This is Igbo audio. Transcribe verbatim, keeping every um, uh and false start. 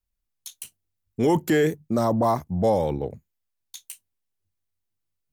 Nwoke na-agba bọọlụ